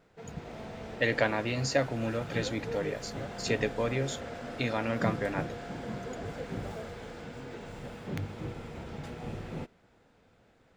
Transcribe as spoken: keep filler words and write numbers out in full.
El canadiense acumuló tres victorias, siete podios y ganó el campeonato.